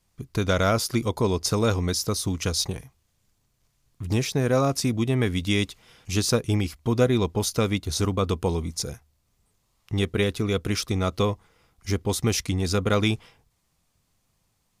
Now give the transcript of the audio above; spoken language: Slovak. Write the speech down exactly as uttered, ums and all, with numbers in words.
teda rástli okolo celého mesta súčasne. V dnešnej relácii budeme vidieť, že sa im ich podarilo postaviť zhruba do polovice. Nepriatelia prišli na to, že posmešky nezabrali